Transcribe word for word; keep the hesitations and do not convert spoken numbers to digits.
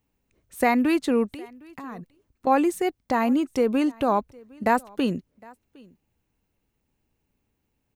ᱥᱟᱱᱰᱩᱭᱤᱪ ᱨᱩᱴᱤ ᱟᱨ polycet dining table ᱴᱚᱯ dustbin